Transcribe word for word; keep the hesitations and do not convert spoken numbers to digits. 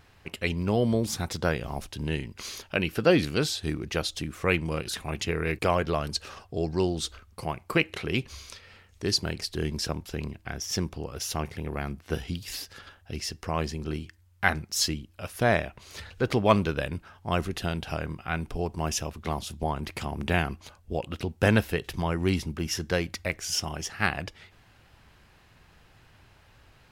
like a normal Saturday afternoon. Only for those of us who adjust to frameworks, criteria, guidelines or rules quite quickly, this makes doing something as simple as cycling around the Heath a surprisingly antsy affair. Little wonder then I've returned home and poured myself a glass of wine to calm down. What little benefit my reasonably sedate exercise had